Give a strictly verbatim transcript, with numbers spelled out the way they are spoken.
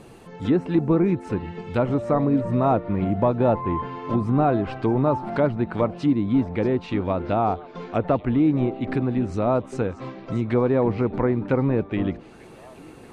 Если бы рыцари, даже самые знатные и богатые, узнали, что у нас в каждой квартире есть горячая вода, отопление и канализация, не говоря уже про интернет и электричество,